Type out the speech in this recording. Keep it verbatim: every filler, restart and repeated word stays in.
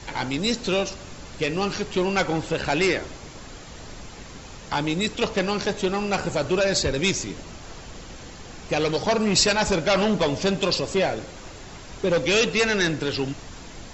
a ministros que no han gestionado una concejalía, a ministros que no han gestionado una jefatura de servicio, que a lo mejor ni se han acercado nunca a un centro social, pero que hoy tienen entre sus